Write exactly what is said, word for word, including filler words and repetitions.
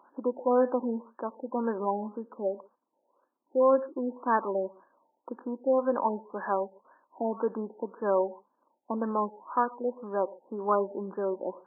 He declared that he instructed them as long as he could. George E. Sadler, the keeper of an oyster house, held the deed for Joe, and the most heartless wretch he was in Joe's estimation.